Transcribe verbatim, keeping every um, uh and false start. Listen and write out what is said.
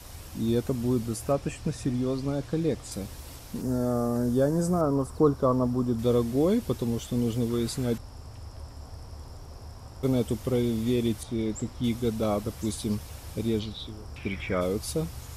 И это будет достаточно серьезная коллекция. Я не знаю, насколько она будет дорогой, потому что нужно выяснять по интернету, проверить, какие года, допустим, реже всего встречаются.